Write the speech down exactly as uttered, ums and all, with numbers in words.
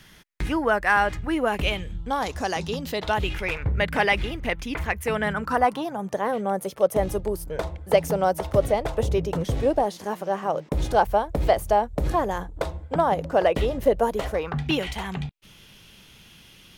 You work out, we work in. Neu Collagen Fit Body Cream. Mit Kollagen-Peptid-Fraktionen, um Kollagen um dreiundneunzig Prozent zu boosten. sechsundneunzig Prozent bestätigen spürbar straffere Haut. Straffer, fester, praller. Neu Collagen Fit Body Cream. Biotherm.